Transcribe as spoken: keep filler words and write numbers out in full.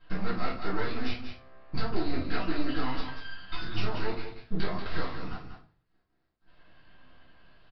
The range w w dot jorik dot com.